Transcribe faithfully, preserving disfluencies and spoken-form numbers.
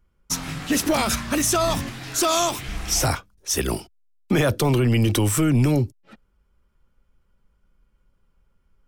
L'espoir! Allez, sors! Sors! Ça, c'est long. Mais attendre une minute au feu, non.